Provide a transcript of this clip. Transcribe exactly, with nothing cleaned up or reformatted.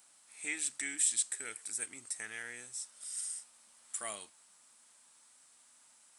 His goose is cooked. Does that mean ten areas? Probably.